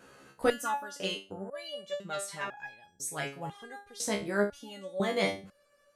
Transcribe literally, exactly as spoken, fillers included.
Quince offers a range of must-have items like one hundred percent European linen,